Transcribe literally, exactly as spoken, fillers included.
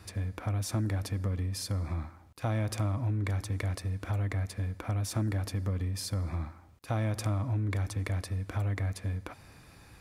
Te parasamgate bodhi soha. Tayata om gate gate paragate parasamgate bodhi soha. Tayata om gate gate paragate